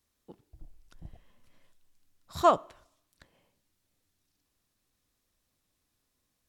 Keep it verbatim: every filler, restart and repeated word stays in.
خب